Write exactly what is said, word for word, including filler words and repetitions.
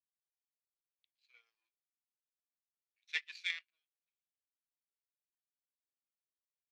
So you take your sample,